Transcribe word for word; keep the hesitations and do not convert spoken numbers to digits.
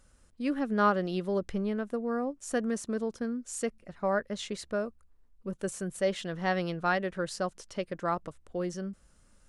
"You have not an evil opinion of the world?" said Miss Middleton, sick at heart as she spoke, with the sensation of having invited herself to take a drop of poison.